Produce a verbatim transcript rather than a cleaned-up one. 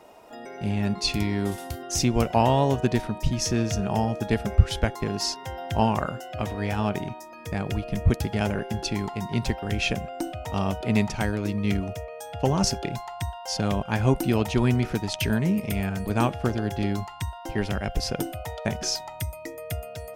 and to see what all of the different pieces and all the different perspectives are of reality that we can put together into an integration of an entirely new philosophy. So I hope you'll join me for this journey, and without further ado, here's our episode. Thanks.